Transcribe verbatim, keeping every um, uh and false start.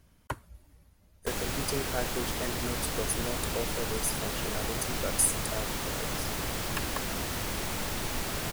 The computing package EndNote does not offer this functionality but standard price.